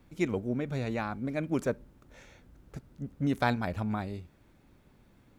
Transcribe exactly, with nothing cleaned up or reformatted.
คิดว่ากูไม่พยายามไม่งั้นกูจะมีแฟนใหม่ทำไม